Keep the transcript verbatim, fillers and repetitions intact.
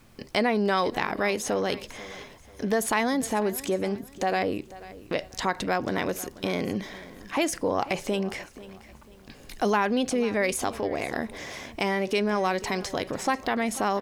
and I know that, right? So like the silence that was given that I talked about when I was in high school, I think allowed me to be very self-aware, and it gave me a lot of time to like reflect on myself.